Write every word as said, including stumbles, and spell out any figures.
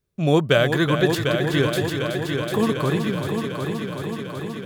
ମୋ ବ୍ୟାଗ୍‌ରେ ଗୋଟେ ଝିଟିପିଟି ଅଛି । କ'ଣ କରିବି?